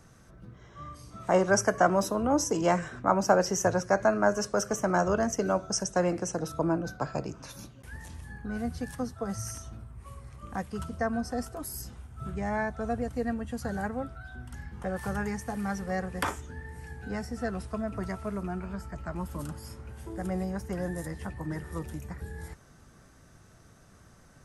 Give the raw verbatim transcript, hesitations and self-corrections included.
Ahí rescatamos unos y ya vamos a ver si se rescatan más después que se maduren. Si no, pues está bien que se los coman los pajaritos. Miren, chicos, pues aquí quitamos estos. Ya todavía tiene muchos el árbol, pero todavía están más verdes. Ya si se los comen, pues ya por lo menos rescatamos unos. También ellos tienen derecho a comer frutita.